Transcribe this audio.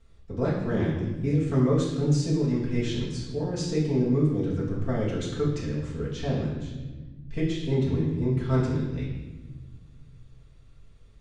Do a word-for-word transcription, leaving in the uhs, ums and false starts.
The black ran, either from most uncivil impatience or mistaking the movement of the proprietor's coat-tail for a challenge, pitched into him incontinently.